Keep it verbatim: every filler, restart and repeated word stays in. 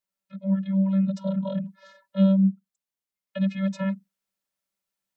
already all in the timeline. Um, and if you attack